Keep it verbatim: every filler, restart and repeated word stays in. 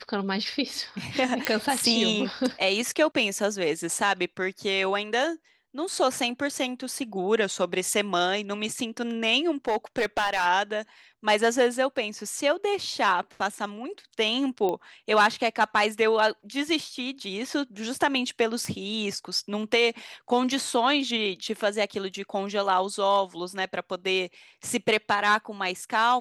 ficando mais difícil. É cansativo. Sim, é isso que eu penso às vezes, sabe? Porque eu ainda não sou cem por cento segura sobre ser mãe, não me sinto nem um pouco preparada, mas às vezes eu penso, se eu deixar passar muito tempo, eu acho que é capaz de eu desistir disso, justamente pelos riscos, não ter condições de, de fazer aquilo de congelar os óvulos, né, para poder se preparar com mais calma.